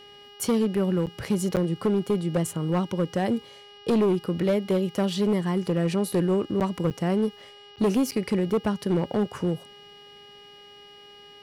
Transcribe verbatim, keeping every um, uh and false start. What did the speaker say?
Thierry Burlot, président du comité du bassin Loire-Bretagne, et Loïc Aublet, directeur général de l'agence de l'eau Loire-Bretagne, les risques que le département encourt